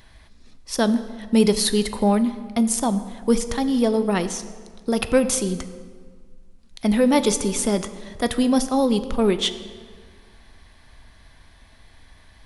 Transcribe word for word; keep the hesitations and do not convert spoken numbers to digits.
Some made of sweet corn, and some with tiny yellow rice, like birdseed. And Her Majesty said that we must all eat porridge